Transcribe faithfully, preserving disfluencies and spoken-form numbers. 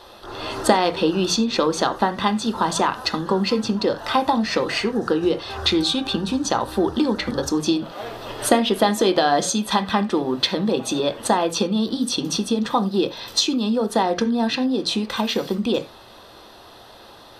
在培育新手小饭摊计划下，成功申请者开档首十五个月只需平均缴付六成的租金。三十三岁的西餐摊主陈伟杰在前年疫情期间创业，去年又在中央商业区开设分店。